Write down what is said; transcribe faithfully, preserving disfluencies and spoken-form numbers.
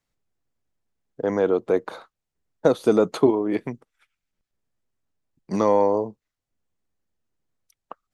Hemeroteca. Usted la tuvo bien. No,